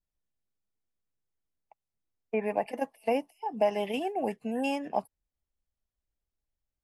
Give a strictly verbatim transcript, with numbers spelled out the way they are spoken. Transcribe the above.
بيبقى كده تلاتة بالغين واتنين أطفال.